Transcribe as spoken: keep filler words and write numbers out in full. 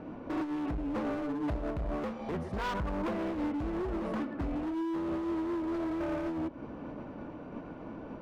It's not the way it used to be.